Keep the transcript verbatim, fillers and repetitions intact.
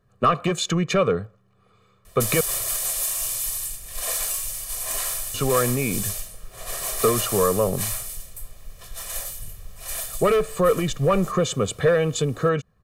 Not gifts to each other, but gifts who are in need, those who are alone. What if, for at least one Christmas, parents encourage